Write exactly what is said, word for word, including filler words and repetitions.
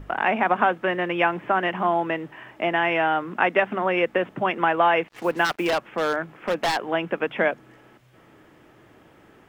I have a husband and a young son at home, and, and I um, I definitely at this point in my life would not be up for, for that length of a trip.